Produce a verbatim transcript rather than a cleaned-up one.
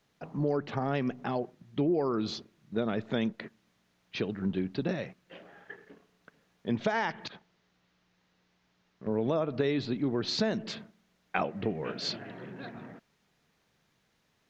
more time outdoors than I think children do today. In fact, there were a lot of days that you were sent outdoors.